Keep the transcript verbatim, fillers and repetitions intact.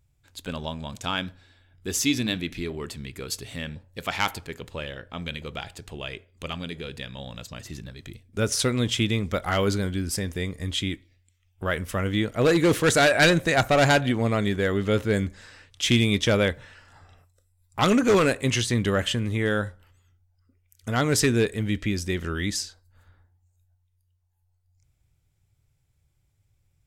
It's been a long, long time. The season M V P award to me goes to him. If I have to pick a player, I'm going to go back to Polite, but I'm going to go Dan Mullen as my season M V P. That's certainly cheating, but I was going to do the same thing and cheat right in front of you. I'll let you go first. I, I didn't think I thought I had one on you there. We've both been cheating each other. I'm going to go in an interesting direction here, and I'm going to say the M V P is David Reese.